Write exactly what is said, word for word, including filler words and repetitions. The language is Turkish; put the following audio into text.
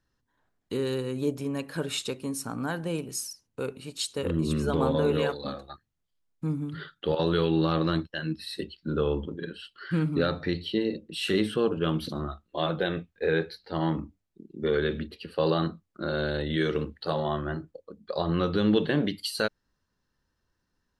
e, yediğine karışacak insanlar değiliz. Ö- Hiç de hiçbir Hmm, zaman da doğal öyle yapmadık. yollardan. Hı hı. Doğal yollardan kendi şekilde oldu diyorsun. Hı hı. Ya peki şey soracağım sana. Madem evet tamam böyle bitki falan e, yiyorum tamamen. Anladığım bu değil mi? Bitkisel